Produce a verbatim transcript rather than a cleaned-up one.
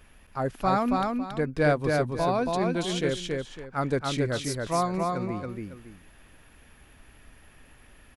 I found, I found that there was a barge in the ship, and that she had sprung a leak.